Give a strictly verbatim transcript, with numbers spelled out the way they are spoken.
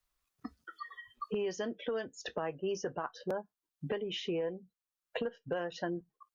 He is influenced by Geezer Butler, Billy Sheehan, Cliff Burton,